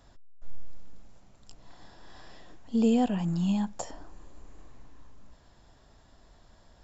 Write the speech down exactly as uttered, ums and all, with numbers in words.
лера нет